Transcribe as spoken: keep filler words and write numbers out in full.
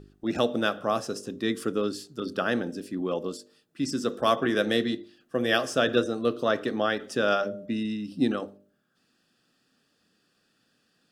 we help in that process to dig for those those diamonds, if you will, those pieces of property that maybe from the outside doesn't look like it might uh, be, you know,